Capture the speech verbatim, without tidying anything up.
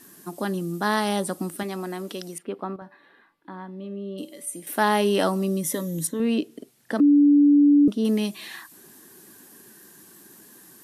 zinakuwa ni mbaya za kumfanya mwanamke ajisikie kwamba uh, mimi sifai au mimi sio mzuri kama wengine.